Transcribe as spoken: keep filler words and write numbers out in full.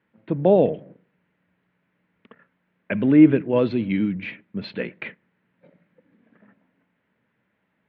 to bowl. I believe it was a huge mistake.